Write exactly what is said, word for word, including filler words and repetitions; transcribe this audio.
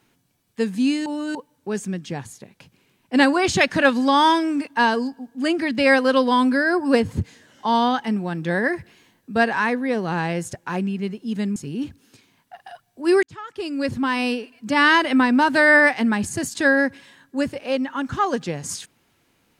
The view was majestic. And I wish I could have long uh, lingered there a little longer with awe and wonder, but I realized I needed even see. We were talking with my dad and my mother and my sister with an oncologist.